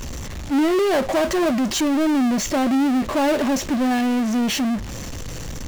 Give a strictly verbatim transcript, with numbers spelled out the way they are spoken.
Nearly a quarter of the children in the study required hospitalization.